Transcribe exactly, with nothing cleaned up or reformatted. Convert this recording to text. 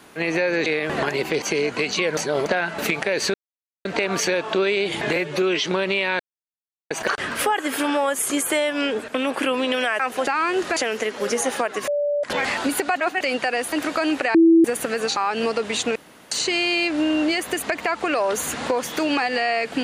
organizează manifestații de genul ăsta, fiindcă suntem sătui de dușmânia. Foarte frumos, este un lucru minunat. Am fost an pe anul trecut, este foarte frumos. Mi se pare foarte interesant, pentru că nu prea să vezi așa în mod obișnuit. Și este spectaculos, costumele, cum